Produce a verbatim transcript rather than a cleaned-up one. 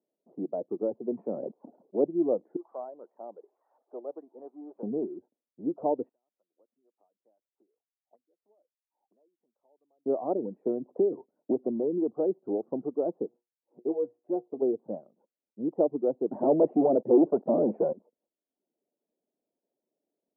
To you by Progressive Insurance. Whether you love true crime or comedy, celebrity interviews or news, you call the shots on what's in your podcast too. And guess what? Now you can call them on your auto insurance too with the Name Your Price tool from Progressive. It works just the way it sounds. You tell Progressive how much you want to pay for car insurance.